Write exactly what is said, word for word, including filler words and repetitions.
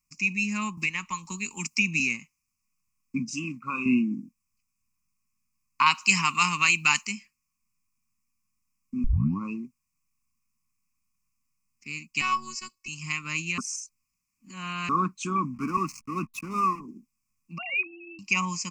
भी है और बिना पंखों के उड़ती भी है। जी भाई। आपके हवा हवाई बातें भाई फिर क्या हो सकती हैं भैया? सोचो ब्रो सोचो क्या हो सकता